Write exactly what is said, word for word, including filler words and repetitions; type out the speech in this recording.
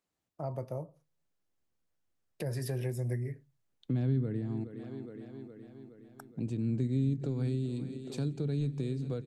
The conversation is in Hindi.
आप बताओ, कैसी चल रही जिंदगी? मैं भी बढ़िया हूँ। जिंदगी तो वही चल तो रही है तेज, बट